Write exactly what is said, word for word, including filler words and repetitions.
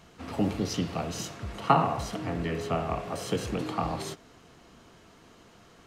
competency-based tasks and there's uh, assessment tasks.